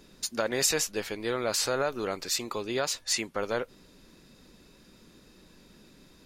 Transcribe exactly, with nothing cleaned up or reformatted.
Los daneses defendieron la sala durante cinco días sin perder